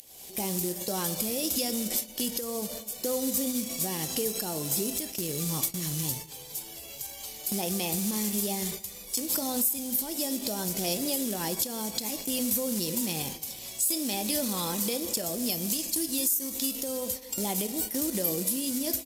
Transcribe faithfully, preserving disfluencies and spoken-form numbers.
càng được toàn thế dân Kitô tôn vinh và kêu cầu dưới tước hiệu ngọt ngào này. Lạy mẹ Maria, chúng con xin phó dâng toàn thể nhân loại cho trái tim vô nhiễm mẹ. Xin mẹ đưa họ đến chỗ nhận biết Chúa Giêsu Kitô là đấng cứu độ duy nhất